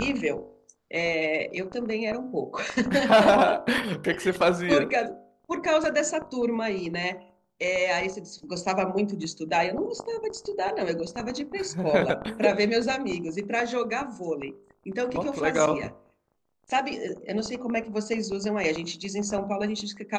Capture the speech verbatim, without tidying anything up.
nível, é, eu também era um pouco. O que que você fazia? Por causa, por causa dessa turma aí, né? É, aí você gostava muito de estudar. Eu não gostava de estudar, não. Eu gostava de ir para a escola, para ver meus amigos e para jogar vôlei. Então, o que, oh, que eu fazia? Legal. Sabe, eu não sei como é que vocês usam aí. A gente diz em São Paulo, a gente diz que